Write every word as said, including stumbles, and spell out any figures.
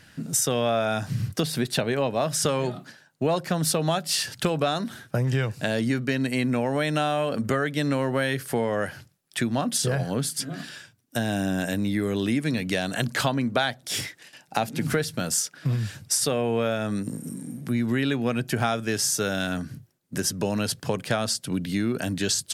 Så uh, då switchar vi over. So yeah. Welcome so much, Torben. Thank you. Uh, you've been in Norway now, Bergen, Norway for two months yeah. almost. Yeah. Uh, and you're leaving again and coming back after mm. Christmas. Mm. So um, we really wanted to have this uh, this bonus podcast with you and just